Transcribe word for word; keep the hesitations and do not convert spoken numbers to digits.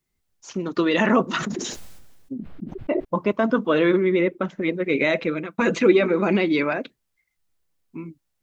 si no tuviera ropa. ¿O qué tanto podré vivir mi vida viendo que cada que va una patrulla me van a llevar? Mm.